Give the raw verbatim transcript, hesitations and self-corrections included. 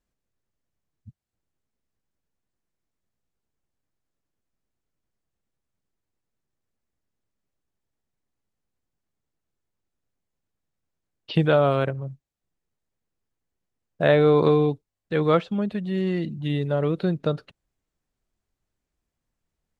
Que da hora, mano. É, eu, eu, eu gosto muito de, de Naruto, tanto que